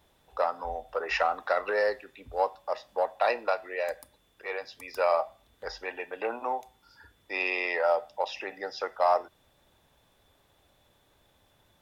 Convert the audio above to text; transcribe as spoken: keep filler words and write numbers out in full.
कानों परेशान कर रहा है क्योंकि बहुत बहुत टाइम लग रहा है पेरेंट्स वीज़ा इस वेले मिलन नूं ते ऑस्ट्रेलियन सरकार